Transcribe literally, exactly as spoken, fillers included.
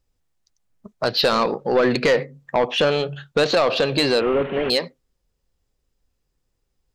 अच्छा, वर्ल्ड के ऑप्शन, वैसे ऑप्शन की जरूरत नहीं है।